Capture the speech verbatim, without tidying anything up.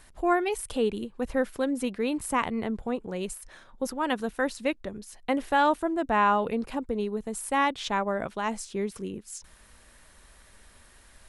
Poor Miss Katy, with her flimsy green satin and point lace, was one of the first victims, and fell from the bough in company with a sad shower of last year's leaves.